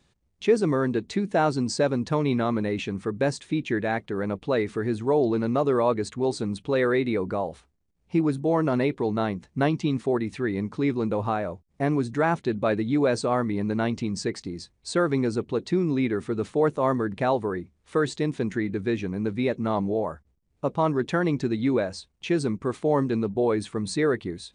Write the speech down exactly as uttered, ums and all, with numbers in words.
Chisholm earned a two thousand seven Tony nomination for Best Featured Actor in a Play for his role in another August Wilson's play Radio Golf. He was born on April ninth, nineteen forty-three in Cleveland, Ohio, and was drafted by the U S Army in the nineteen sixties, serving as a platoon leader for the fourth Armored Cavalry, first Infantry Division in the Vietnam War. Upon returning to the U S, Chisholm performed in The Boys from Syracuse,